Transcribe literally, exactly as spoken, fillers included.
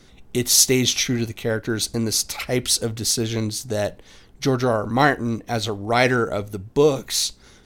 it stays true to the characters and the types of decisions that George R. R. Martin, as a writer of the books,